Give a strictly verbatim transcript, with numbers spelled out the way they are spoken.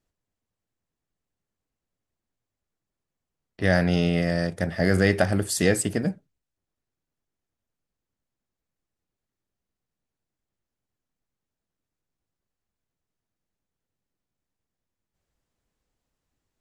يعني آه، كان حاجة زي تحالف سياسي كده.